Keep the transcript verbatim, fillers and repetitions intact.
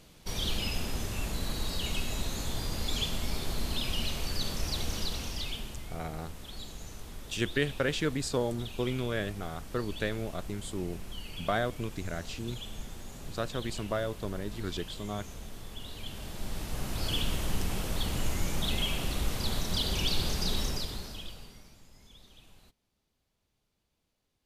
A čiže pre, prešiel by som plynule na prvú tému a tým sú buyoutnutí hráči. Začal by som buyoutom Reggieho Jacksona.